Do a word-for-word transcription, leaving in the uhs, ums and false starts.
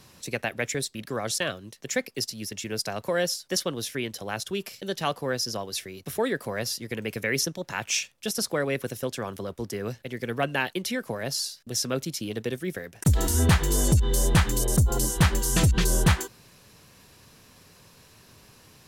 To get that retro speed garage sound, the trick is to use a Juno-style chorus. This one was free until last week, and the Tal chorus is always free. Before your chorus, you're going to make a very simple patch. Just a square wave with a filter envelope will do, and you're going to run that into your chorus with some O T T and a bit of reverb.